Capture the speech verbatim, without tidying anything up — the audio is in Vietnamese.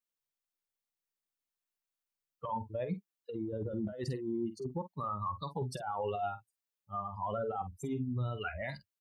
Còn đấy thì ờ, gần đây thì Trung Quốc là họ có phong trào là ờ, họ lại làm phim ờ, lẻ,